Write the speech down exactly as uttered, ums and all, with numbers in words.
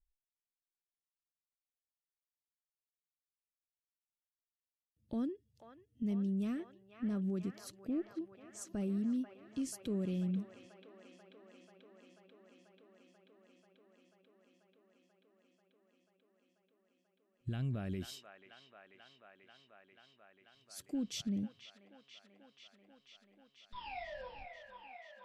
Он на меня наводит скуку своими историями. Langweilig. Скучный.